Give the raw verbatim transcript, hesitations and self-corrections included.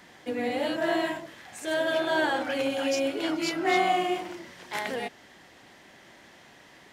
River, so lovely you made.